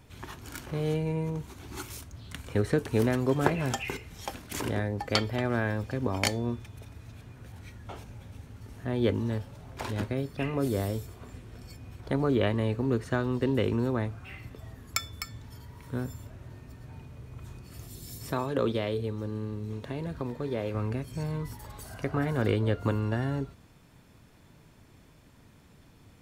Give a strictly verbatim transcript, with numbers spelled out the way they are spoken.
cái hiệu suất hiệu năng của máy thôi, và kèm theo là cái bộ hai vịn nè và cái chắn bảo vệ. Chắn bảo vệ này cũng được sơn tĩnh điện nữa các bạn. Đó. So với độ dày thì mình thấy nó không có dày bằng các các máy nội địa Nhật mình đã